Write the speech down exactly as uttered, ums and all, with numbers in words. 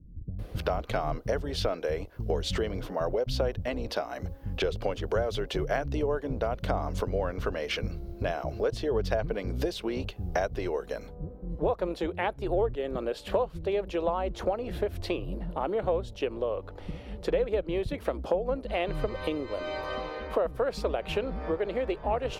dot com every Sunday or streaming from our website anytime. Just point your browser to at the organ dot com for more information. Now, let's hear what's happening this week at The Organ. Welcome to At the Organ on this twelfth day of July, twenty fifteen. I'm your host, Jim Logue. Today we have music from Poland and from England. For our first selection, we're going to hear the artist